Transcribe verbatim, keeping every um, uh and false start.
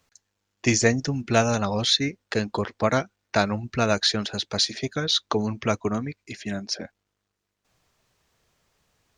Disseny d'un pla de negoci que incorpora tant un pla d'accions específiques com un pla econòmic i financer.